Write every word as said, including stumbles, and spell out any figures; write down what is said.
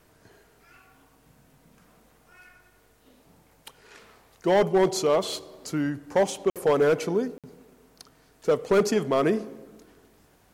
God wants us to prosper financially, to have plenty of money,